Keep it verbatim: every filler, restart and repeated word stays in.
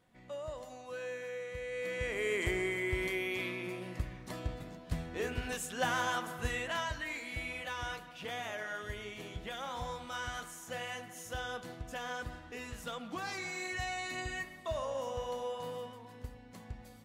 In this life that I lead, I carry on my sense of time is I'm waiting.